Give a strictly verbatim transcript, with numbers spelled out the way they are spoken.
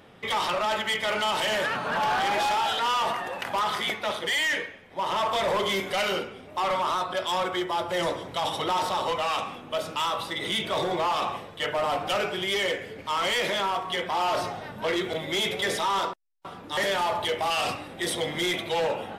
का हर्राज भी करना है इंशाअल्लाह। बाकी तकरीर वहां पर होगी कल और वहां पे और भी बातें का खुलासा होगा। बस आपसे यही कहूंगा कि बड़ा दर्द लिए आए हैं आपके पास, बड़ी उम्मीद के साथ आए आपके पास। इस उम्मीद को